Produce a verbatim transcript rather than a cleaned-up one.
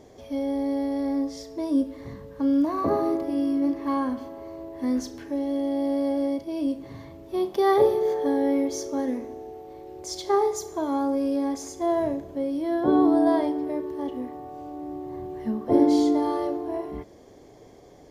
Kiss me, I'm not even half as pretty. You gave her your sweater, it's just polyester, but you like her better. I wish I